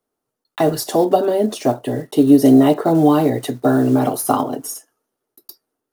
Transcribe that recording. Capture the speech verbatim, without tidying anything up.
I was told by my instructor to use a nichrome wire to burn metal solids.